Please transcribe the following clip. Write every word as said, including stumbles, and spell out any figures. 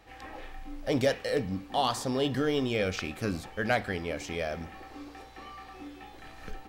and get an awesomely green Yoshi, cause, or not green Yoshi, um,